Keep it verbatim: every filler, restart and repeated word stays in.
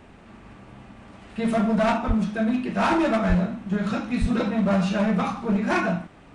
के फरमुदात पर मुश्तमिल किताब में बाकायदा जो खत की सूरत में बादशाह वक्त को लिखा था